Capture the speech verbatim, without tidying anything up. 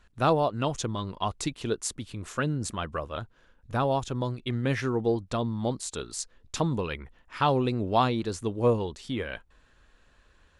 Thou art not among articulate speaking friends, my brother. Thou art among immeasurable dumb monsters, tumbling, howling wide as the world here.